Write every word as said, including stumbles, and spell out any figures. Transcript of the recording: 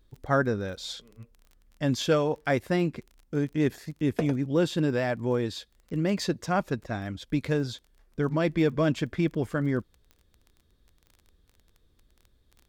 part of this. Mm-hmm. And so I think if if you listen to that voice, it makes it tough at times because there might be a bunch of people from your